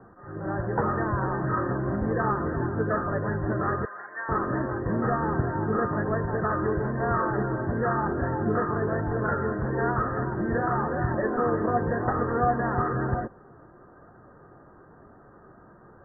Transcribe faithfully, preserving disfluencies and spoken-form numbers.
Gira,